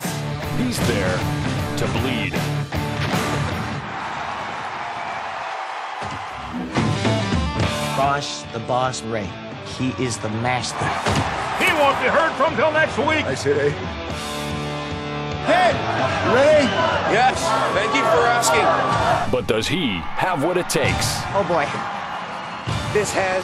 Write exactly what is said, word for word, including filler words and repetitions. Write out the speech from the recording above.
He's there to bleed. Boss, the boss Ray. He is the master. He won't be heard from till next week. I say, hey. Hey, Ray. Yes, thank you for asking. But does he have what it takes? Oh boy, this has